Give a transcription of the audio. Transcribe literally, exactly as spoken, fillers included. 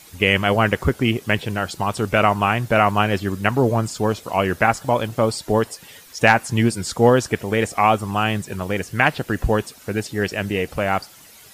game, I wanted to quickly mention our sponsor, BetOnline. BetOnline is your number one source for all your basketball info, sports, stats, news, and scores. Get the latest odds and lines and the latest matchup reports for this year's N B A playoffs